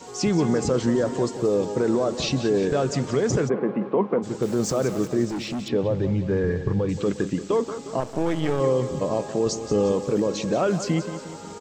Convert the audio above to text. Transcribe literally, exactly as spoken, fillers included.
Sigur, mesajul ei a fost preluat și de, de alți influenceri de pe TikTok, pentru că dânsa are vreo treizeci și ceva de mii de urmăritori pe TikTok. Apoi a fost preluat și de alții.